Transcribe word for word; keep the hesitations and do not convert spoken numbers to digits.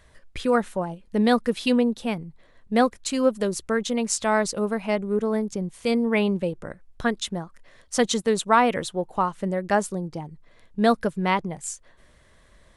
Purefoy, the milk of human kin. Milk two of those burgeoning stars overhead rutilant in thin rain vapor, punch milk, such as those rioters will quaff in their guzzling den. Milk of madness.